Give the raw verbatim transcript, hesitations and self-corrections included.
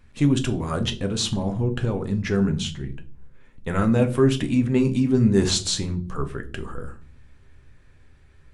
He was to lodge at a small hotel in Jermyn Street, and on that first evening even this seemed perfect to her.